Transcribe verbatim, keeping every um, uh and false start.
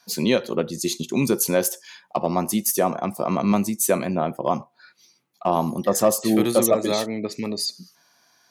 funktioniert oder die sich nicht umsetzen lässt, aber man sieht es ja am, man sieht's ja am Ende einfach an. Ähm, und das hast du. Ich würde sogar sagen, dass man das